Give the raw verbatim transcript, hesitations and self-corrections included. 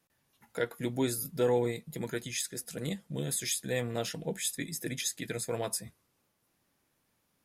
Как в любой здоровой демократической стране, мы осуществляем в нашем обществе исторические трансформации.